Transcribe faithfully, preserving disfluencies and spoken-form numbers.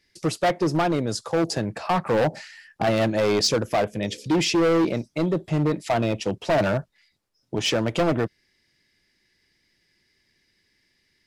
Perspectives. My name is Colton Cockrell. I am a certified financial fiduciary and independent financial planner with Sharon McKinley Group.